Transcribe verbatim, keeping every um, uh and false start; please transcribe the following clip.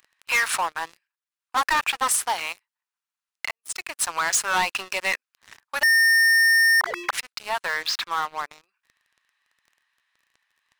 Here, Foreman. Walk after the sleigh. And stick it somewhere so that I can get it with fifty others tomorrow morning.